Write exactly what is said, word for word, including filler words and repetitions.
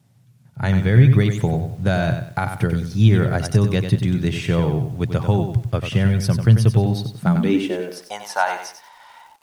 I'm very grateful that after a year I still get to do this show with the hope of sharing some principles, foundations, insights,